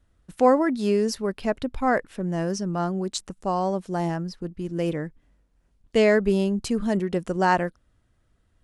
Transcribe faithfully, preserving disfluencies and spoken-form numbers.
The forward ewes were kept apart from those among which the fall of lambs would be later, there being two hundred of the latter